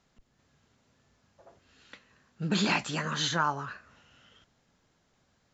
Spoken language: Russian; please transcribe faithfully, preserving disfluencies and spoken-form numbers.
блядь я нажала